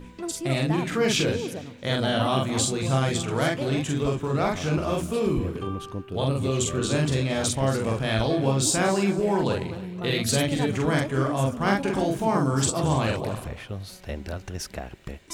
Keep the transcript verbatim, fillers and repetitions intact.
and nutrition, and that obviously ties directly to the production of food. One of those presenting as part of a panel was Sally Worley, Executive Director of Practical Farmers of Iowa.